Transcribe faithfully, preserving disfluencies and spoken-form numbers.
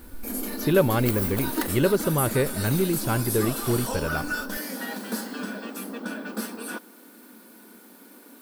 சில மாநிலங்களில் இலவசமாக நன்னிலை சான்றிதழை கோரிப் பெறலாம்.